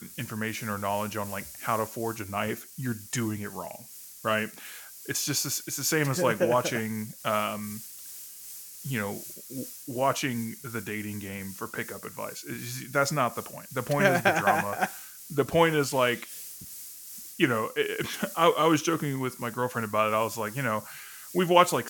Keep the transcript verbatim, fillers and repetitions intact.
information or knowledge on like how to forge a knife, you're doing it wrong, right? It's just it's the same as like watching, um, you know, w- watching the dating game for pickup advice. It's, that's not the point. The point is the drama. The point is like, you know, it, I, I was joking with my girlfriend about it. I was like, you know, we've watched like